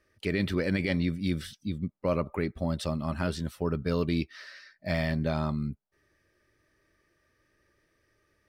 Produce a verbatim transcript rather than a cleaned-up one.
get into it. And again, you've you've you've brought up great points on on housing affordability and um,